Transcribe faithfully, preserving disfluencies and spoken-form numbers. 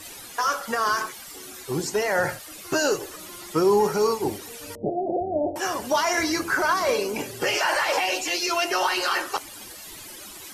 Knock, knock. Who's there? Boo. Boo-hoo. Why are you crying? Because I hate you, you annoying unf-